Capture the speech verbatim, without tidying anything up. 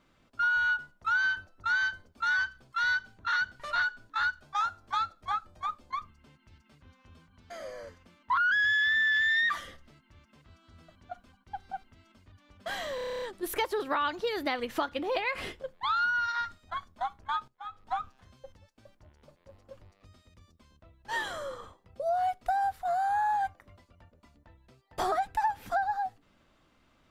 The sketch was wrong. He doesn't have any fucking hair. What the fuck? What the fuck?